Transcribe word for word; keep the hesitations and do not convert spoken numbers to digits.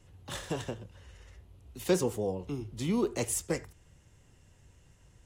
First of all, mm. do you expect